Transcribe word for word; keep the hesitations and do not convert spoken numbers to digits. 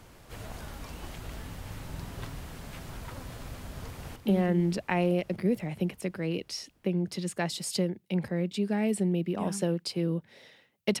And I agree with her. I think it's a great thing to discuss just to encourage you guys and maybe yeah. also to, it